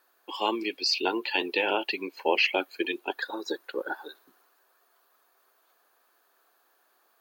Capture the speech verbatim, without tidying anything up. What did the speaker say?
Noch haben wir bislang keinen derartigen Vorschlag für den Agrarsektor erhalten.